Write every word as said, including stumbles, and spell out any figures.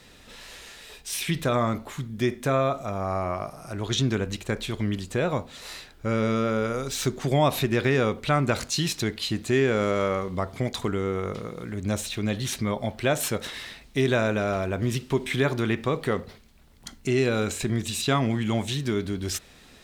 suite à un coup d'État à, à l'origine de la dictature militaire. Euh, ce courant a fédéré euh, plein d'artistes qui étaient euh, bah, contre le, le nationalisme en place et la, la, la musique populaire de l'époque. Et euh, ces musiciens ont eu l'envie de, de, de